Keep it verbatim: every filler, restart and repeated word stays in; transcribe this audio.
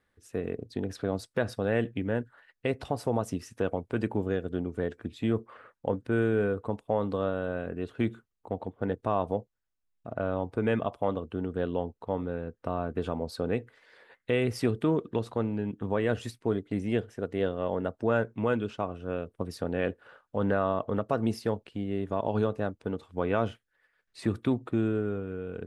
C'est une expérience personnelle, humaine et transformative. C'est-à-dire, on peut découvrir de nouvelles cultures, on peut euh, comprendre euh, des trucs qu'on comprenait pas avant. Euh, on peut même apprendre de nouvelles langues, comme tu as déjà mentionné. Et surtout, lorsqu'on voyage juste pour le plaisir, c'est-à-dire euh, on a point- moins de charges euh, professionnelles, on a, on n'a pas de mission qui va orienter un peu notre voyage. Surtout que